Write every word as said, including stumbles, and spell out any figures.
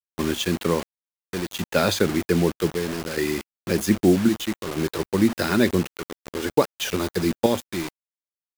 nel centro delle città, servite molto bene dai mezzi pubblici, con la metropolitana e con tutte queste cose qua. Ci sono anche dei posti